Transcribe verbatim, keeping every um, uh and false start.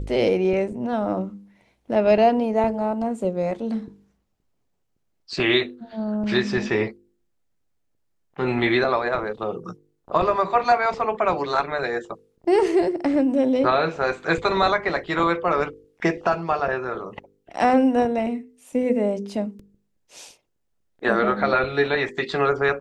Series, no. La verdad ni dan ganas de verla. Sí, No, sí, no, sí, no. sí. En mi vida la voy a ver, la verdad. O a lo mejor la veo solo para burlarme de eso. Ándale, ¿Sabes? Es, es tan mala que la quiero ver para ver qué tan mala es de verdad. ándale. Sí, de hecho. Y a ver, Pero ojalá Lilo y Stitch no les vaya